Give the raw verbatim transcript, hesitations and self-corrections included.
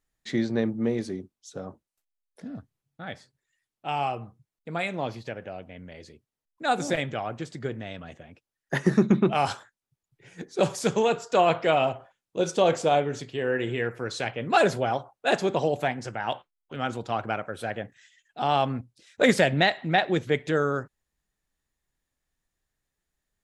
she's named Maisie. So, yeah, nice. Um, and my in-laws used to have a dog named Maisie. Not the oh. same dog, just a good name, I think. uh, so, so let's talk. Uh, let's talk cybersecurity here for a second. Might as well. That's what the whole thing's about. We might as well talk about it for a second. Um, like I said, met met with Victor